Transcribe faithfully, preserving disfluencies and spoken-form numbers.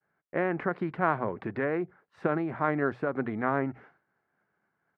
And Truckee, Tahoe, today, sunny, high near seventy-nine.